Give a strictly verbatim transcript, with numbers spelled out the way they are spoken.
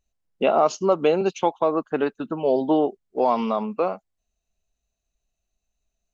Ya aslında benim de çok fazla tereddütüm oldu o anlamda.